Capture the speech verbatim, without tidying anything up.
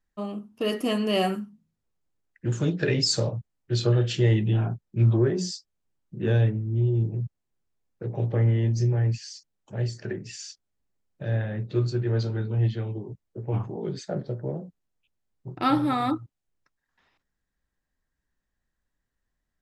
Estão pretendendo. Eu fui em três só. O pessoal já tinha ido em, em dois, e aí eu acompanhei eles em mais, mais três. É, e todos ali mais ou menos na região do, do Pampulha, sabe, Itapuã? Então, Aham.